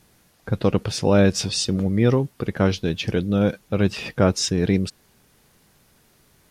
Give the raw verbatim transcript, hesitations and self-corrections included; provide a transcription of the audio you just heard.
который посылается всему миру при каждой очередной ратификации Римского